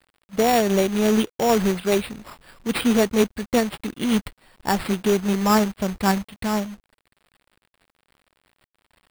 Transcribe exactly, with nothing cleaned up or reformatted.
There lay nearly all his rations, which he had made pretence to eat, as he gave me mine from time to time.